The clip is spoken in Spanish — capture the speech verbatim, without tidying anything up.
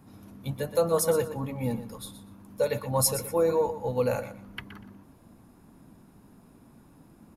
intentando hacer descubrimientos, tales como hacer fuego o volar.